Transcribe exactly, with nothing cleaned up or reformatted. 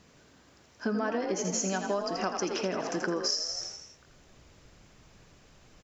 Her mother is in Singapore to help take care of the girls.